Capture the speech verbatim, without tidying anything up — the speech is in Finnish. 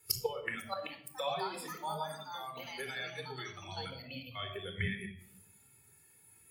toimia. Tai sitten vaan laitetaan Venäjän eturintamalla kaikille miehille.